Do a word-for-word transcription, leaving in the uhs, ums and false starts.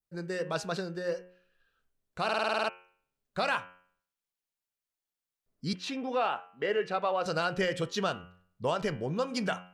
했는데 말씀하셨는데 가라 가라. 이 친구가 매를 잡아와서 나한테 줬지만 너한테 못 넘긴다.